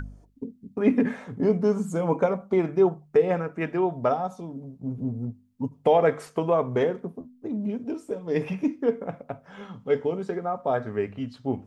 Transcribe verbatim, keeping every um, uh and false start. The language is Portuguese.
Meu Deus do céu, o cara perdeu perna, perdeu o braço, o, o- o tórax todo aberto. Eu falei, meu Deus do céu, velho. Mas quando chega na parte, velho, que tipo.